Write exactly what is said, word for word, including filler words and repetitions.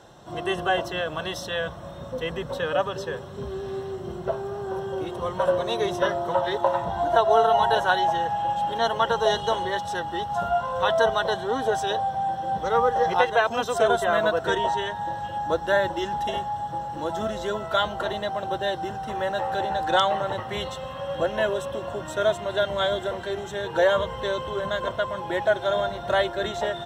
મિતેશભાઈ છે, મનીષ છે, જયદીપ છે, બરાબર છે. પીચ ઓલમોસ્ટ બની ગઈ છે કમ્પ્લીટ. બધા બોલર માટે સારી છે, સ્પિનર માટે તો એકદમ બેસ્ટ છે પીચ. ફાસ્ટર માટે જોયું જશે, બરાબર છે. મિતેશભાઈ આપને શું કહેવું છે? મહેનત કરી છે બધાએ દિલથી, મજૂરી જેવું કામ કરીને પણ બધાએ દિલથી મહેનત કરીને ગ્રાઉન્ડ અને પીચ બંને વસ્તુ ખૂબ સરસ મજાનું આયોજન કર્યું છે. ગયા વખતે હતું એના કરતાં પણ બેટર કરવાની ટ્રાય કરી છે.